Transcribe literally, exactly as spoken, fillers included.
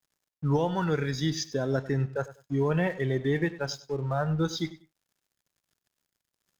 L'uomo non resiste alla tentazione e ne beve trasformandosi